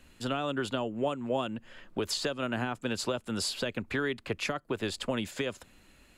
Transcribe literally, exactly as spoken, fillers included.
And Islanders now one one with seven and a half minutes left in the second period. Tkachuk with his twenty-fifth.